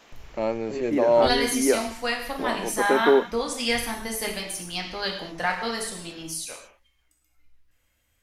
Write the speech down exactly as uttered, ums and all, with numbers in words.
Han sido La decisión fue formalizada dos días antes del vencimiento del contrato de suministro.